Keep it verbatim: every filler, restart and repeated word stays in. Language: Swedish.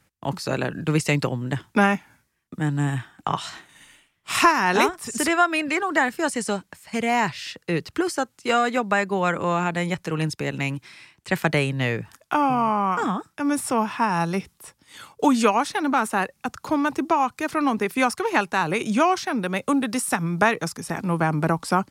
också. Eller, då visste jag inte om det. Nej. Men äh, ja... Härligt! Ja, så det var min, det är nog därför jag ser så fräsch ut. Plus att jag jobbade igår och hade en jätterolig inspelning. Träffa dig nu. Ja, ja. ja men så härligt. Och jag känner bara så här, att komma tillbaka från någonting. För jag ska vara helt ärlig, jag kände mig under december, jag ska säga november också.